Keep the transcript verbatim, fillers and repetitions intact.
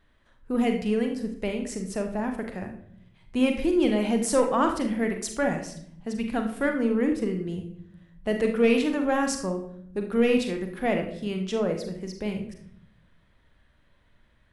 who had dealings with banks in South Africa. The opinion I had so often heard expressed has become firmly rooted in me, that the greater the rascal, the greater the credit he enjoys with his banks.